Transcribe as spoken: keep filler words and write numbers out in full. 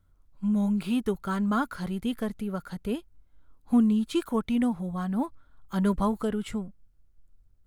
મોંઘી દુકાનમાં ખરીદી કરતી વખતે હું નીચી કોટીનો હોવાનો અનુભવ કરું છું.